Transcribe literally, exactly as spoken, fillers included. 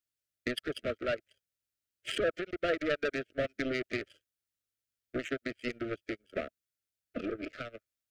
It's Christmas lights. Certainly by the end of this month, the latest, we should be seeing those things, man. Here we have